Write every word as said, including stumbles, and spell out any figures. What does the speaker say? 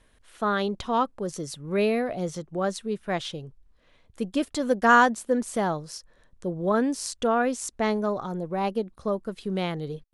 Fine talk was as rare as it was refreshing. The gift of the gods themselves, the one starry spangle on the ragged cloak of humanity.